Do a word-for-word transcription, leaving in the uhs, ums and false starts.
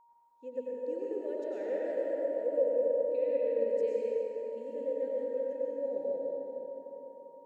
இந்த tune watch அழகாக கீழே விழுந்துருச்சே, கீழே ஏதாவது விழுந்துருக்குமோ?